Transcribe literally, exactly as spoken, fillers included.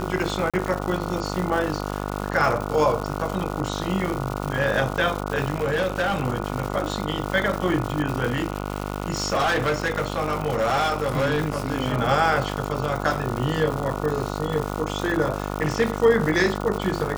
eu direcionaria para coisas assim mais... Cara, ó, você tá fazendo um cursinho, é, até, é de manhã até a noite, né? Faz o seguinte, pega dois dias ali e sai, vai sair com a sua namorada, sim, vai fazer sim, ginástica, fazer uma academia, alguma coisa assim. Eu forcei lá. Ele sempre foi, ele é esportista, né?